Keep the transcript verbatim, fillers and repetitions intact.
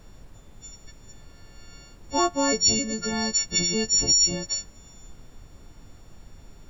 Папа, привет, привет, сосед.